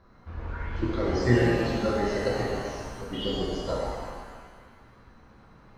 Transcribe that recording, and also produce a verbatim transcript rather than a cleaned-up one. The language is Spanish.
Su cabecera es la ciudad de Zacatecas, capital del estado.